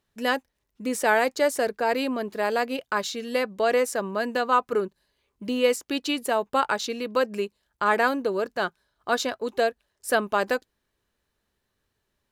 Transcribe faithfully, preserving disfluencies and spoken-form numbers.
तल्यांत दिसाळ्याचे सरकारी मंत्र्यालागीं आशिल्ले बरे संबंद वापरून डीएसपीची जावपा आशिल्ली बदली आडावन दवरतां, अशें उतर संपादक